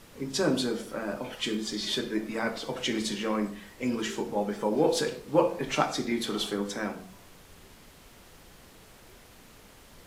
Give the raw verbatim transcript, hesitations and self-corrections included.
In terms of uh, opportunities, you said that you had opportunity to join English football before. What's it, what attracted you to Huddersfield Town?